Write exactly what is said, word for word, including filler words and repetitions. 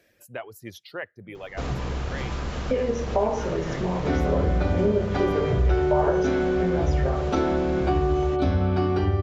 that was his trick to be like, I don't feel great. It is also a small resort, mainly catering to bars and restaurants.